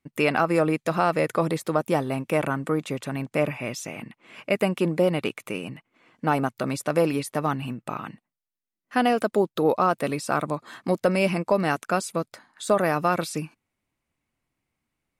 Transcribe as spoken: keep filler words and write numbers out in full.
Tien avioliittohaaveet kohdistuvat jälleen kerran Bridgertonin perheeseen, etenkin Benedictiin, naimattomista veljistä vanhimpaan. Häneltä puuttuu aatelisarvo, mutta miehen komeat kasvot, sorea varsi